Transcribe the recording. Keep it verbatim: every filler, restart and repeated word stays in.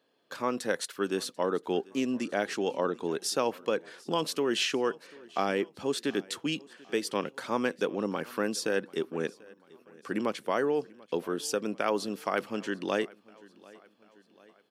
context for this article in the actual article itself, but long story short, I posted a tweet based on a comment that one of my friends said. It went pretty much viral, over seven thousand five hundred likes.